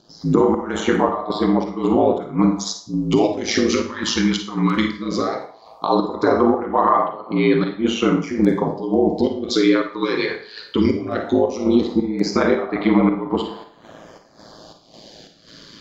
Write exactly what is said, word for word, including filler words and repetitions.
Добре, що багато собі можна дозволити. Ну, добре, що вже менше, ніж там рік назад, але проте доволі багато. І найбільшим чинником впливу це є артилерія. Тому на кожен їхній снаряд, який вони випускають,